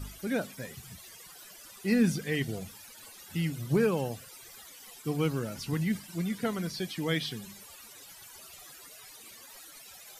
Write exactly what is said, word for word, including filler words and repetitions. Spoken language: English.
Look at that faith. Is able. He will deliver us. When you when you come in a situation